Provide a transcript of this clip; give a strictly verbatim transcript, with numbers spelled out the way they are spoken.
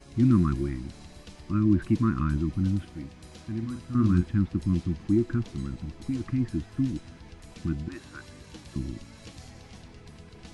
You know my ways. I always keep my eyes open in the street, and in my time I've chanced upon some queer customers and queer cases too, but this I told.